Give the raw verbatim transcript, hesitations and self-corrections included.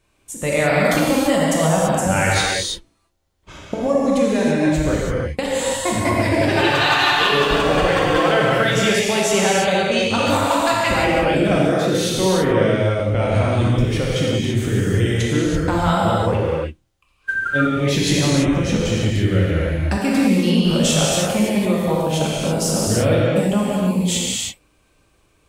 The air. I'm gonna keep coming in until it happens. Nice. Well, why don't we do that in the next break? Whatever craziest place you had a baby. I know, there's a story uh, about how many push-ups you can do for your age group. Uh-huh. And we should see how many push-ups you can do right there. I can do knee push-ups. I can't even do a full push-up though. So really? Yeah, don't reach.